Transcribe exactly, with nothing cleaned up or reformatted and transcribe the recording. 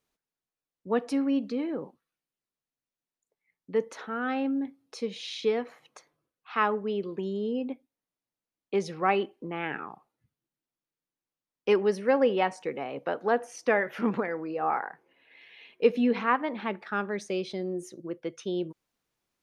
What do we do? The time to shift how we lead is right now. It was really yesterday, but let's start from where we are. If you haven't had conversations with the team